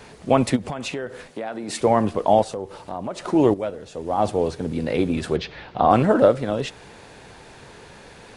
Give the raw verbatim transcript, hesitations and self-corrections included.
one two punch here. Yeah, these storms, but also uh, much cooler weather. So Roswell is going to be in the eighties, which uh, unheard of. You know, they